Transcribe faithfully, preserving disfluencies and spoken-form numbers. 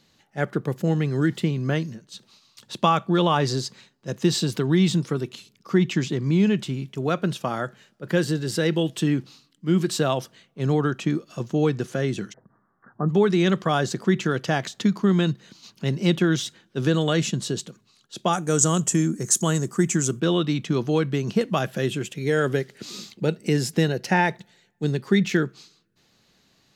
After performing routine maintenance, Spock realizes that this is the reason for the creature's immunity to weapons fire, because it is able to move itself in order to avoid the phasers. On board the Enterprise, the creature attacks two crewmen and enters the ventilation system. Spock goes on to explain the creature's ability to avoid being hit by phasers to Garrovick, but is then attacked when the creature